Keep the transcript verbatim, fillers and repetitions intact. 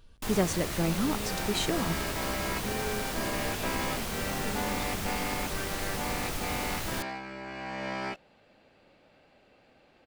He does look very hot, to be sure.